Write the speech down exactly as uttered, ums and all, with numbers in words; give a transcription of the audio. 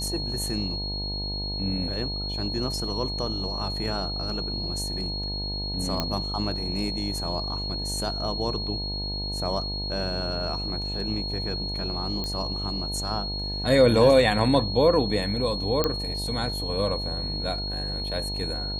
مناسب لسنه، امم فاهم؟ عشان دي نفس الغلطة اللي وقع فيها أغلب الممثلين، سواء بقى امم محمد هنيدي، سواء أحمد السقا برضه، سواء آه، أحمد حلمي كده كده بنتكلم عنه، سواء محمد سعد. ايوه، اللي هو الناس دي يعني هم كبار وبيعملوا ادوار تحسهم عيال صغيره، فاهم؟ لا انا مش عايز كده.